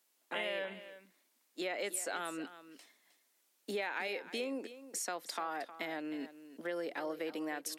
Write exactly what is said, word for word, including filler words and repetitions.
And I, yeah, it's, yeah, um, um, yeah, I, yeah, being, I, being self-taught, self-taught and, and really elevating, elevating that